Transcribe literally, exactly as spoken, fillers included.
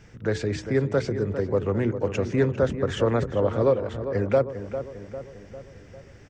de seiscientas setenta y cuatro mil ochocientas personas trabajadoras. El dato